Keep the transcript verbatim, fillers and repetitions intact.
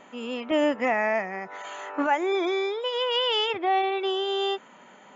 வல்லீர்கள்